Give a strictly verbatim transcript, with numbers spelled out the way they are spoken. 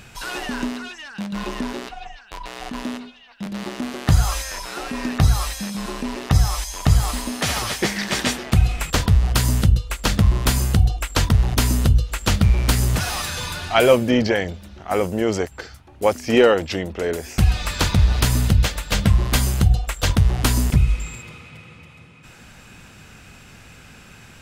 I love DJing. I love music. What's your dream playlist?